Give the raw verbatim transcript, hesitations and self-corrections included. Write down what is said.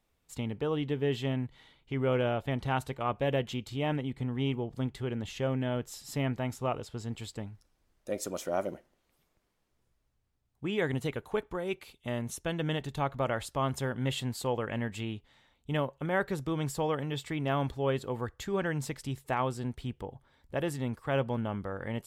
sustainability division. He wrote a fantastic op-ed at G T M that you can read. We'll link to it in the show notes. Sam, thanks a lot. This was interesting. Thanks so much for having me. We are going to take a quick break and spend a minute to talk about our sponsor, Mission Solar Energy. You know, America's booming solar industry now employs over two hundred sixty thousand people. That is an incredible number, and it's